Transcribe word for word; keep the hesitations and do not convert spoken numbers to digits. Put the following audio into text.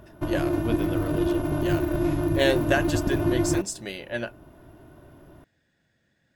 Yeah. Within the religion. Yeah. And that just didn't make sense to me. And